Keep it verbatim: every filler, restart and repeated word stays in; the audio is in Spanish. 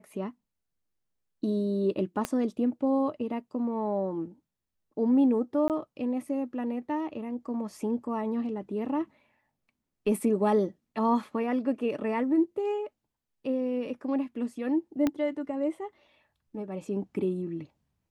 galaxia y el paso del tiempo era como un minuto en ese planeta, eran como cinco años en la Tierra. Es igual. Oh, fue algo que realmente eh, es como una explosión dentro de tu cabeza. Me pareció increíble.